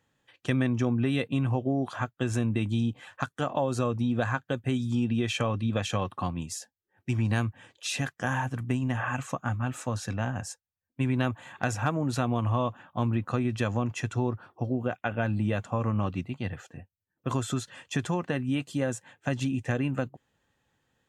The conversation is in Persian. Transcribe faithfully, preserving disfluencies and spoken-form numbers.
که من جمله این حقوق حق زندگی، حق آزادی و حق پیگیری شادی و شادکامی است. می‌بینم چقدر بین حرف و عمل فاصله است. می‌بینم از همون زمانها آمریکای جوان چطور حقوق اقلیت‌ها رو نادیده گرفته. به خصوص چطور در یکی از فجیعی‌ترین و